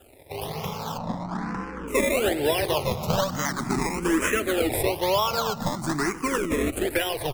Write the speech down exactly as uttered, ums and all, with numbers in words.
Right on the top, Chevrolet Silverado comes in April two thousand.